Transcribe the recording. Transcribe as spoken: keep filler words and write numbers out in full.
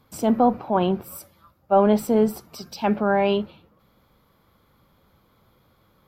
simple points, bonuses to temporary